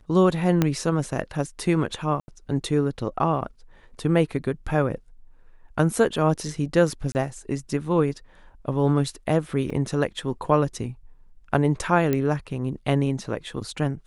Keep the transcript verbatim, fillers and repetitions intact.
Lord Henry Somerset has too much heart and too little art to make a good poet, and such art as he does possess is devoid of almost every intellectual quality, and entirely lacking in any intellectual strength.